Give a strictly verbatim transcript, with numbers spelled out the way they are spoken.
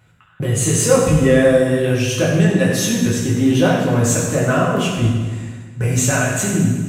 Ben c'est ça, puis euh, je termine là-dessus, parce qu'il y a des gens qui ont un certain âge, puis ben ça, tu sais,